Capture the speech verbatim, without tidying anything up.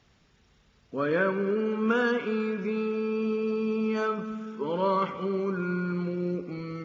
وَيَوْمَئِذٍ يَفْرَحُ الْمُؤْمِنُونَ